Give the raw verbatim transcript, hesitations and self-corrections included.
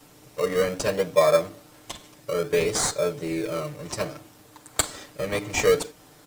or your intended bottom or the base of the um, antenna, and making sure it's